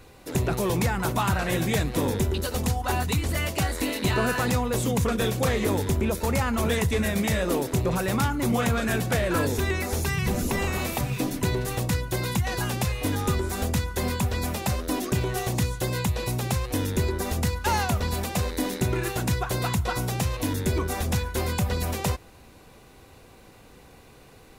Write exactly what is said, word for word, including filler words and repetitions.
Las colombianas paran el viento y todo Cuba dice que es genial. Los españoles sufren del cuello y los coreanos le tienen miedo. Los alemanes mueven el pelo. Ah, sí, sí, sí.